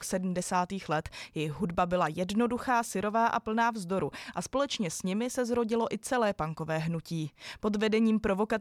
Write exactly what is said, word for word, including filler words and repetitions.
sedmdesátých let. Jejich hudba byla jednoduchá, syrová a plná vzdoru a společně s nimi se zrodilo i celé punkové hnutí. Pod vedením provokativní